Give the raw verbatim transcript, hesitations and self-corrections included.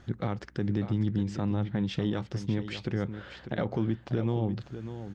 Artık tabii dediğin gibi insanlar hani şey yaftasını yapıştırıyor. E, okul bitti de ne oldu?